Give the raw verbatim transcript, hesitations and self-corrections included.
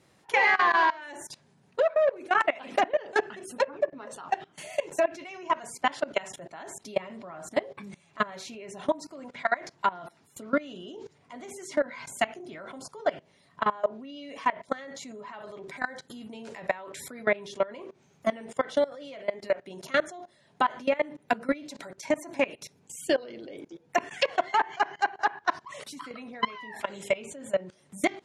Cast! Woohoo! We got it! I did it! I'm so proud of myself. So today we have a special guest with us, Deanne Brosnan. Uh, she is a homeschooling parent of three, and this is her second year homeschooling. Uh, we had planned to have a little parent evening about free-range learning, and unfortunately it ended up being canceled, but Deanne agreed to participate. Silly lady. She's sitting here making funny faces and zip